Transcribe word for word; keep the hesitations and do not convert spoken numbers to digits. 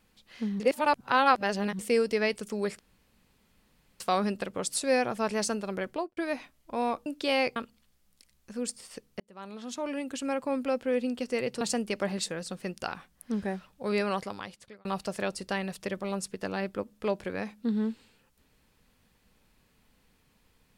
Mm. Ég fara að aðeins henni því út ég veit að þú vilt fá hundrað prósent svör og þá ætla ég að senda hann bara í blóðpröfu og ég, þú veist, þetta er vanlega svona sólurringur sem er að koma í blóðpröfu, ringi eftir eitt og það sendi ég bara heilsuvera svona fimm daga. Okay. Og við varum alltaf mætt klukkan átta þrjátíu daginn eftir ég bara Landspítala í bló, blóðpröfu. Mm-hmm.